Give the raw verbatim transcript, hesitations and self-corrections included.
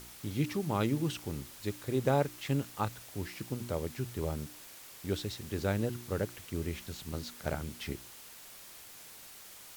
یہ چھ مایوس کن ز خریدار چھنہٕ اتھ کوششہِ کُن توجہ دوان یۄس أسۍ ڈیزاینر پروڈکٹ کیوریشنس منٛز کران چھ۔